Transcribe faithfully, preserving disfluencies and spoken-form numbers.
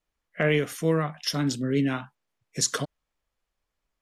"Eriophora transmarina" is common.